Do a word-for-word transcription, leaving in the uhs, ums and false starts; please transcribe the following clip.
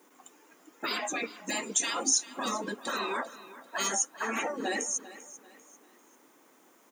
Patrick then jumps from the tower as Annihilus